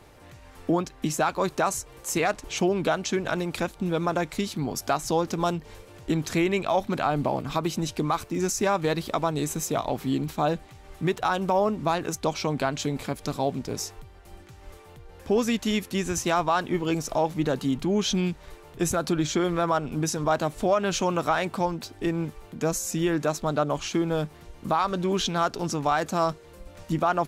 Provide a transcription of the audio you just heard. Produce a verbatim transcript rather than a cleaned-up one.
Und ich sage euch, das zehrt schon ganz schön an den Kräften, wenn man da kriechen muss. Das sollte man im Training auch mit einbauen. Habe ich nicht gemacht dieses Jahr, werde ich aber nächstes Jahr auf jeden Fall mit einbauen, weil es doch schon ganz schön kräfteraubend ist. Positiv dieses Jahr waren übrigens auch wieder die Duschen. Ist natürlich schön, wenn man ein bisschen weiter vorne schon reinkommt in das Ziel, dass man dann noch schöne warme Duschen hat und so weiter. Die waren auf